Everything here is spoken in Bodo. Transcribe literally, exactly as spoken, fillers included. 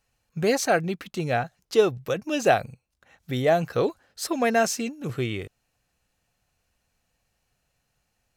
बे शार्टनि फिटिंआ जोबोद मोजां। बेयो आंखौ समायनासिन नुहोयो।